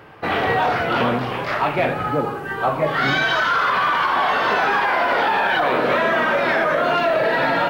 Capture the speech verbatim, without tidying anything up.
I'll get it. Good. I'll get it.